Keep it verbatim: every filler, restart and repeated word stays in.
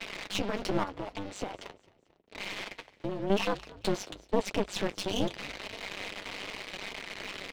She went to Margaret and said, "We have just biscuits for tea?"